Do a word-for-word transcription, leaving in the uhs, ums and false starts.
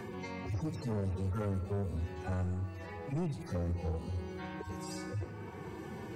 Politically is very important, and musically important. It's